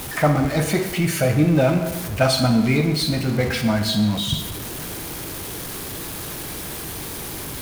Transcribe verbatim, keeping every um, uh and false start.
kann man effektiv verhindern, dass man Lebensmittel wegschmeißen muss.